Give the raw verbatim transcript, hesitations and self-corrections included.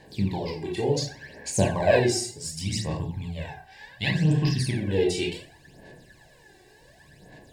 кем должен быть он, собрались здесь вокруг меня. Я хочу послушать из библиотеки.